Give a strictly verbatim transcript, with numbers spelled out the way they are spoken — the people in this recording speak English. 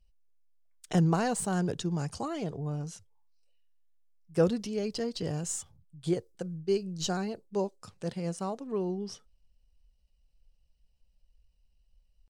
And my assignment to my client was go to D H H S, get the big giant book that has all the rules,